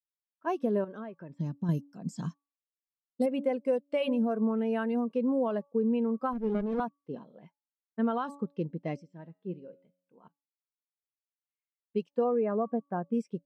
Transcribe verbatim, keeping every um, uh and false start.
Kaikelle on aikansa ja paikkansa. Levitelkööt teinihormonejaan johonkin muualle kuin minun kahvilani lattialle. Nämä laskutkin pitäisi saada kirjoitettua. Victoria lopettaa tiski